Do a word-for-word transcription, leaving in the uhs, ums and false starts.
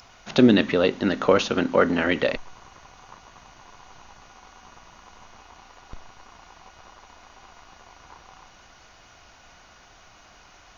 to manipulate in the course of an ordinary day.